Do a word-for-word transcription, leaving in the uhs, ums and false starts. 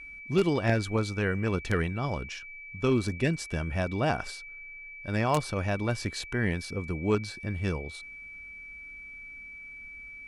Little as was their military knowledge, those against them had less, and they also had less experience of the woods and hills.